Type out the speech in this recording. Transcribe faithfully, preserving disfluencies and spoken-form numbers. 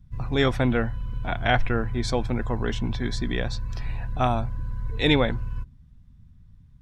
Leo Fender uh, after he sold Fender Corporation to C B S. Uh, anyway.